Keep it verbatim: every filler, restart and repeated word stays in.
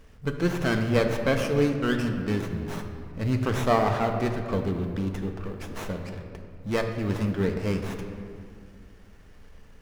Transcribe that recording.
But this time he had especially urgent business, and he foresaw how difficult it would be to approach the subject. Yet he was in great haste.